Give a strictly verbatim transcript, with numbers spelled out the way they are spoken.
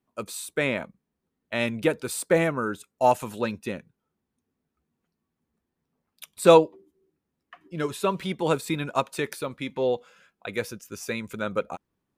of spam and get the spammers off of LinkedIn. So, you know, some people have seen an uptick. Some people, I guess it's the same for them, but